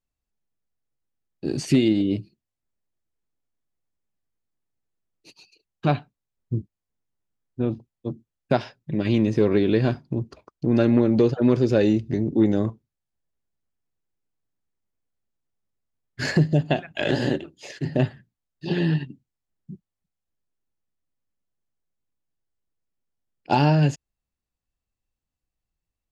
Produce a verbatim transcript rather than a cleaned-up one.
Eh, Sí. Ja. No, no, ja, imagínese, horrible, ja. Un, un almuer- dos almuerzos ahí. Uy, no. Ah,